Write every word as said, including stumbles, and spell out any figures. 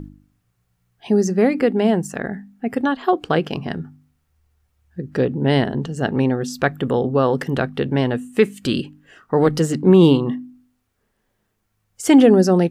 "He was a very good man, sir. I could not help liking him." "A good man? Does that mean a respectable, well-conducted man of fifty? Or what does it mean?" St. John was only